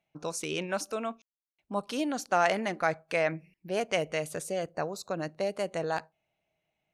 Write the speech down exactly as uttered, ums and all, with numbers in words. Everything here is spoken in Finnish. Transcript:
tosi innostunut. Mua kiinnostaa ennen kaikkea V T T:ssä se, että uskon, että V T T:llä